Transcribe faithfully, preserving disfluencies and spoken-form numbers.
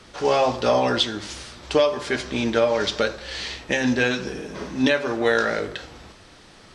twelve dollars or twelve or fifteen dollars, but and uh, never wear out.